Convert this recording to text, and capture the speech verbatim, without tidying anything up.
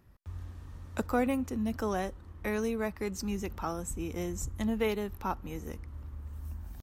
According to Nicolette, early records' music policy is "innovative pop music".